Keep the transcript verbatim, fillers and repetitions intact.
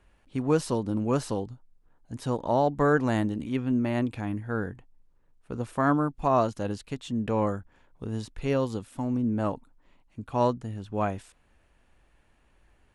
He whistled and whistled until all birdland and even mankind heard, for the farmer paused at his kitchen door with his pails of foaming milk and called to his wife.